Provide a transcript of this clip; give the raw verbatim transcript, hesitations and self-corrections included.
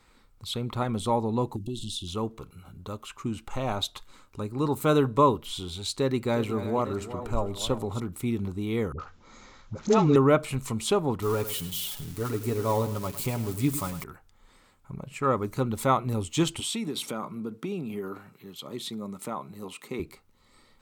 the same time as all the local businesses open. Ducks cruise past like little feathered boats as a steady geyser of water is propelled several hundred feet into the air. I film the eruption from several directions and barely get it all into my camera viewfinder. I'm not sure I would come to Fountain Hills just to see this fountain, but being here is icing on the Fountain Hills cake.